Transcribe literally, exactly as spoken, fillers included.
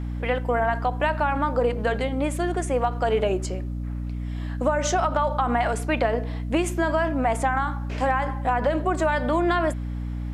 Hospital કોરોનાના કપરા કાળમાં ગરીબ દર્દીઓની નિઃશુલ્ક સેવા કરી રહી છે। વર્ષો અગાઉ આ હોસ્પિટલ વિસનગર, મહેસાણા, થરાદ, રાધનપુર જેવા દૂરના